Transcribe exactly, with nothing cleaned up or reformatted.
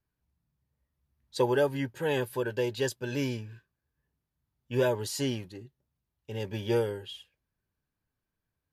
So whatever you're praying for today, just believe you have received it and it'll be yours.